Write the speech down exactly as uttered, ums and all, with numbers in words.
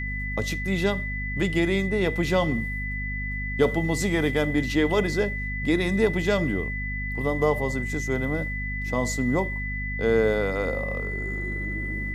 açıklayacağım ve gereğinde yapacağım. Yapılması gereken bir şey var ise gereğinde yapacağım diyorum. Buradan daha fazla bir şey söyleme şansım yok. Ee,